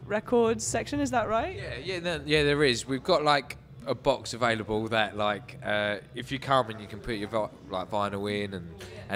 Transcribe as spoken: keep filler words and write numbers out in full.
records section, is that right? Yeah, yeah, no, yeah. There is. We've got like a box available that, like, uh, if you come and you can put your like vinyl in and. and